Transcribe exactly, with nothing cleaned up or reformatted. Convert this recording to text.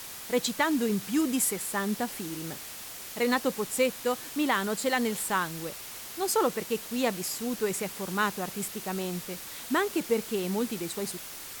recitando in più di sessanta film. Renato Pozzetto Milano ce l'ha nel sangue, non solo perché qui ha vissuto e si è formato artisticamente, ma anche perché molti dei suoi successi